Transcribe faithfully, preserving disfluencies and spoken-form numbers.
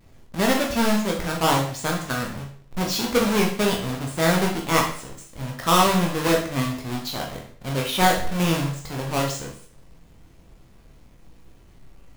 None of the teams had come by for some time, but she could hear faintly the sound of the axes and the calling of the workmen to each other and their sharp commands to the horses.